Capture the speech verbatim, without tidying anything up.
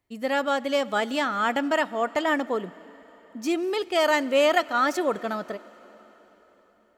ഹൈദരാബാദിലെ വലിയ ആഡംബര ഹോട്ടലാണ് പോലും. ജിമ്മിൽ കയറാൻ വേറെ കാശ് കൊടുക്കണമത്രേ.